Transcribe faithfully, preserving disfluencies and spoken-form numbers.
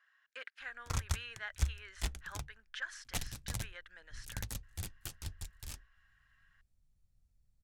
It can only be that he is helping justice to be administered.